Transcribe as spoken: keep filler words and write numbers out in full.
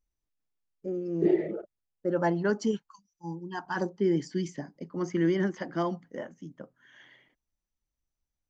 Eh, pero Bariloche es como una parte de Suiza, es como si le hubieran sacado un pedacito.